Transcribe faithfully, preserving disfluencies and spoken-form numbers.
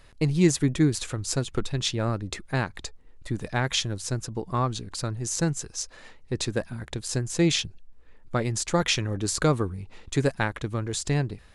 and he is reduced from such potentiality to act, through the action of sensible objects on his senses, to the act of sensation, by instruction or discovery, to the act of understanding.